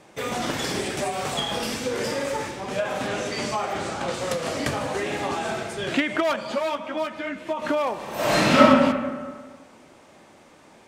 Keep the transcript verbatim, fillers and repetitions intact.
Keep going, Tom, come on, don't fuck off.